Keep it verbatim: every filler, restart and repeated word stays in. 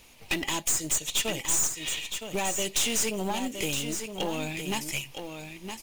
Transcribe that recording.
an absence of choice, absence of choice. Rather choosing one Rather thing choosing or one thing nothing or nothing.